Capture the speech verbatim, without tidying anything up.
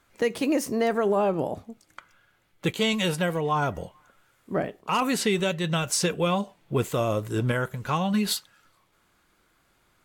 The king is never liable. The king is never liable. Right. Obviously, that did not sit well with uh, the American colonies.